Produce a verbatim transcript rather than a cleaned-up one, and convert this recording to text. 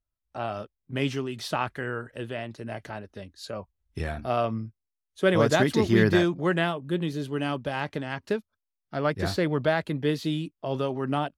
uh, Major League Soccer event and that kind of thing. So, yeah. Um, so anyway, well, that's what we do. That. We're now, good news is we're now back and active. I like yeah. to say we're back and busy, although we're not